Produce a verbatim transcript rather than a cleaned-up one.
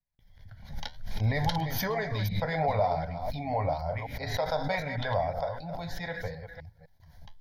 L'evoluzione dei premolari in molari è stata ben rilevata in questi reperti.